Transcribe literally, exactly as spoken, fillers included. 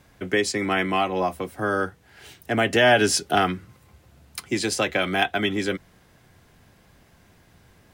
basing my model off of her. And my dad is, um, he's just like a, ma- I mean, he's a